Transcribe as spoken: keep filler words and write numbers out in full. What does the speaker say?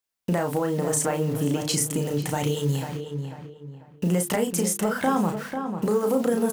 довольного своим величественным творением. Для строительства храма было выбрано